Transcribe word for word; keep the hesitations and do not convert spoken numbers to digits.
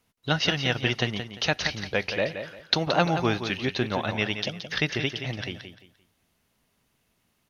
L'infirmière britannique Catherine Buckley tombe amoureuse du lieutenant américain Frederick Henry.